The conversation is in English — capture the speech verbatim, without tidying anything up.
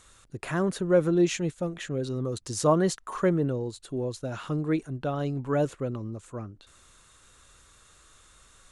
The counter-revolutionary functionaries are the most dishonest criminals towards their hungry and dying brethren on the front.